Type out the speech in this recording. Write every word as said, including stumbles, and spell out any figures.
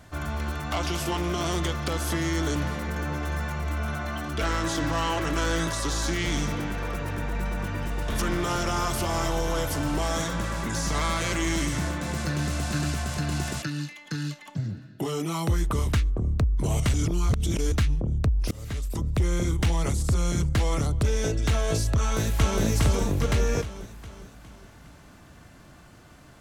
I just wanna get that feeling, dance around in ecstasy. Every night I fly away from my anxiety. When I wake up, my head's not up to date. Try to forget what I said, what I did last night. I ain't so bad.